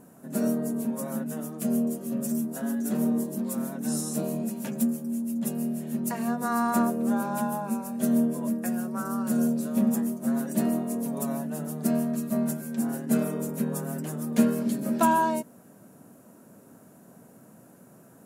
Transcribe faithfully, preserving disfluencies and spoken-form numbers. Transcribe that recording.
Am I right or am I dumb? I know, I know, I know, I know. Bye.